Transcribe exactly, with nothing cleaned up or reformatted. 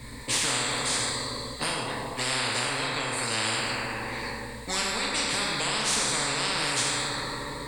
When we become boss of our lives,